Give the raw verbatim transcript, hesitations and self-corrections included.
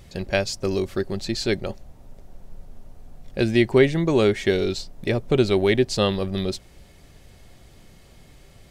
and pass the low frequency signal. As the equation below shows, the output is a weighted sum of the most